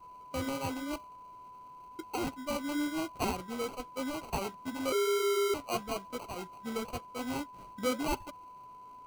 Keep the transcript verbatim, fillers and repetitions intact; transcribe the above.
करने वाली है। पांच हज़ार लेनी है, चार भी ले सकते हैं, फाइव की भी ले सकते हैं और दस से फाइव भी ले सकते हैं। जो भी आप